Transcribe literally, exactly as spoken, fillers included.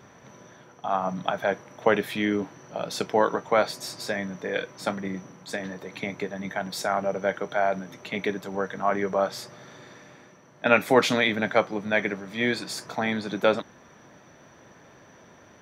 Um, I've had quite a few uh, support requests saying that they, somebody saying that they can't get any kind of sound out of EchoPad and that they can't get it to work in AudioBus. And unfortunately, even a couple of negative reviews, it claims that it doesn't.